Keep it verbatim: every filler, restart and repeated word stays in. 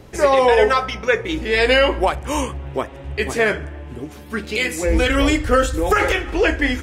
No. It better not be Blippi. Keanu? What? What? It's what? him. No freaking It's way. literally cursed no freaking Blippi.